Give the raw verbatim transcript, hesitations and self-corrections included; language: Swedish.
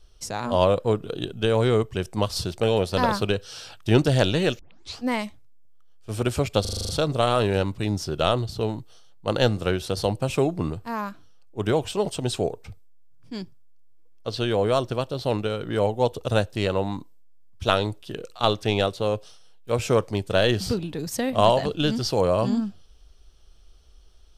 Ja, och det har jag upplevt massvis med gånger sedan. Ja. Så det, det är ju inte heller helt... Nej. För, för det första så ändrar han ju en på insidan. Så man ändrar ju sig som person. Ja. Och det är också något som är svårt. Mm. Alltså jag har ju alltid varit en sån... Jag har gått rätt igenom plank, allting. Alltså jag har kört mitt race. Bulldozer. Ja, lite mm. så ja. Mm.